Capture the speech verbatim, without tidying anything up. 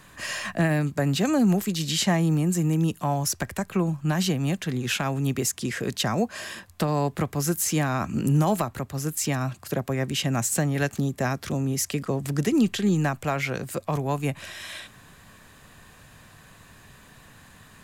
Będziemy mówić dzisiaj między innymi o spektaklu Na ziemię, czyli Szał niebieskich ciał. To propozycja, nowa propozycja, która pojawi się na scenie letniej Teatru Miejskiego w Gdyni, czyli na plaży w Orłowie.